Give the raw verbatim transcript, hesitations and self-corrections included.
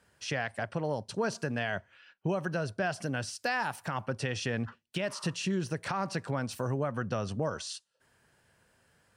check. I put a little twist in there. Whoever does best in a staff competition gets to choose the consequence for whoever does worse.